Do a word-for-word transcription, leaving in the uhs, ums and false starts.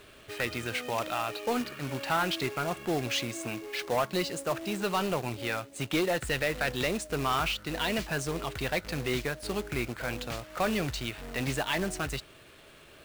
gefällt diese Sportart. Und in Bhutan steht man auf Bogenschießen. Sportlich ist auch diese Wanderung hier. Sie gilt als der weltweit längste Marsch, den eine Person auf direktem Wege zurücklegen könnte. Konjunktiv, denn diese einundzwanzig